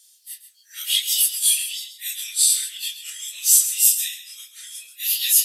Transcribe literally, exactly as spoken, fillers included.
L'objectif poursuivi est donc celui d'une plus grande simplicité pour une plus grande efficacité.